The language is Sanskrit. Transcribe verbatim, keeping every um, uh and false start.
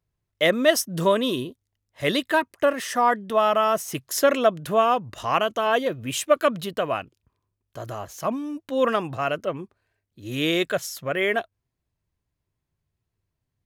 M S Dhoni helicopter shot द्वारा सिक्सर् लब्ध्वा भारताय विश्वकप् जितवान्, तदा सम्पूर्णं भारतम् एकस्वरेण